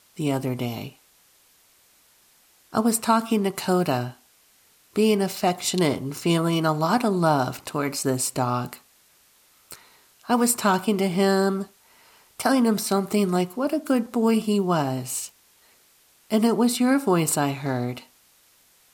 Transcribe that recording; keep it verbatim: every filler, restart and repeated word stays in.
the other day. I was talking to Coda, being affectionate and feeling a lot of love towards this dog. I was talking to him, telling him something like what a good boy he was. And it was your voice I heard.